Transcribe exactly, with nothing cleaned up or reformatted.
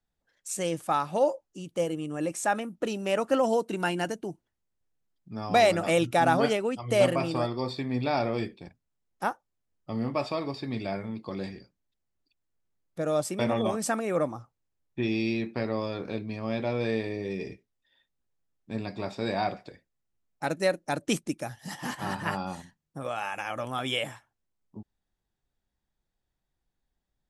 Se fajó y terminó el examen primero que los otros, imagínate tú. No, Bueno, bueno, a el mí, carajo me, llegó y a mí me pasó terminó. algo similar, ¿oíste? Ah, A mí me pasó algo similar en el colegio. pero así mismo Pero como un no, examen de broma. sí, pero el, el mío era de, en la clase de arte. Arte ar- artística. Ajá. Guara, broma vieja.